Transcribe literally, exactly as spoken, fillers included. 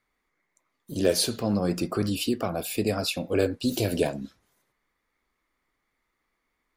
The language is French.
Il a cependant été codifié par la fédération olympique afghane.